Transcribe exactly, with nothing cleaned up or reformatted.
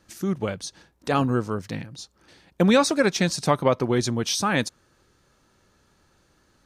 food webs downriver of dams. And we also got a chance to talk about the ways in which science